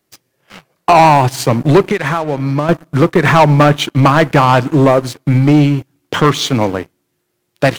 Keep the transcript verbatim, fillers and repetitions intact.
Awesome. Look at how much, look at how much my God loves me personally. That